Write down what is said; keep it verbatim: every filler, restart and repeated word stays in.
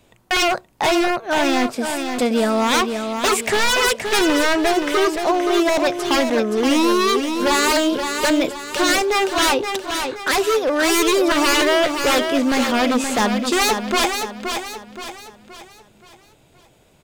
Well, I don't really have to study a lot. It's kind of like the normal quiz, only that it's hard to read, right? And it's kind of like, I think reading is harder, like, is my hardest subject, but